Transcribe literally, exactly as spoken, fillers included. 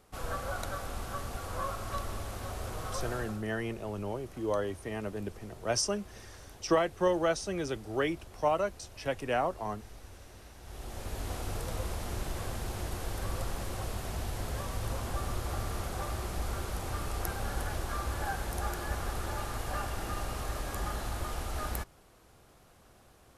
Center in Marion, Illinois, if you are a fan of independent wrestling. Stride Pro Wrestling is a great product. Check it out on